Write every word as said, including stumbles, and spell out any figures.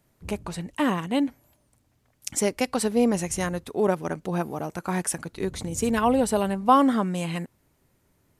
Kekkosen äänen. Se Kekkosen viimeiseksi jäänyt uuden vuoden puheenvuorolta kahdeksankymmentäyksi, niin siinä oli jo sellainen vanhan miehen